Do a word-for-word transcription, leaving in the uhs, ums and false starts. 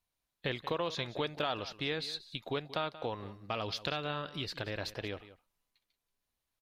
El coro se encuentra a los pies y cuenta con balaustrada y escalera exterior.